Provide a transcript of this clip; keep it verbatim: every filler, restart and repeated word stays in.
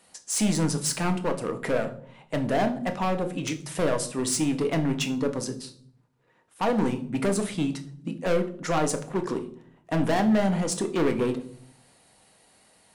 Seasons of scant water occur, and then a part of Egypt fails to receive the enriching deposits. Finally, because of heat, the earth dries up quickly, and then man has to irrigate